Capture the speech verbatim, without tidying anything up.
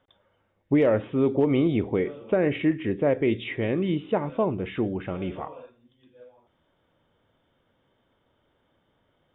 威尔斯国民议会暂时只在被权力下放的事务上立法。